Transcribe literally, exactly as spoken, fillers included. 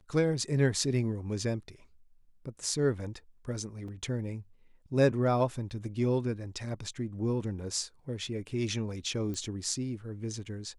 Claire's inner sitting room was empty, but the servant, presently returning, led Ralph into the gilded and tapestried wilderness where she occasionally chose to receive her visitors.